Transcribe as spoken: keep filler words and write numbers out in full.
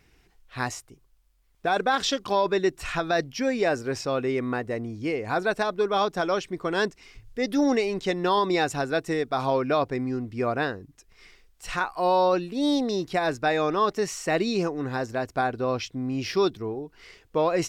هستیم. در بخش قابل توجهی از رساله مدنیه حضرت عبدالبها تلاش می‌کنند بدون اینکه نامی از حضرت بهاءالله به میون بیارند تعالیمی که از بیانات صریح اون حضرت برداشت میشد رو با